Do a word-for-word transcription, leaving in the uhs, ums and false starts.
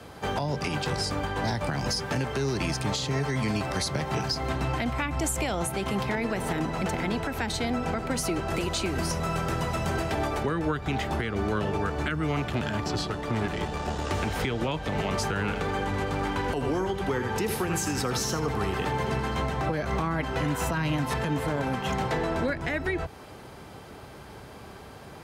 All ages, backgrounds, and abilities can share their unique perspectives and practice skills they can carry with them into any profession or pursuit they choose. We're working to create a world where everyone can access our community and feel welcome once they're in it. A world where differences are celebrated. Where art and science converge. Where every